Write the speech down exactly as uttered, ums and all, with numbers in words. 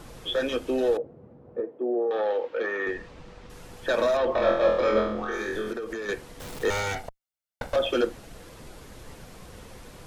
dos años estuvo, estuvo eh, cerrado para, para las mujeres. Yo creo que eh, espacio le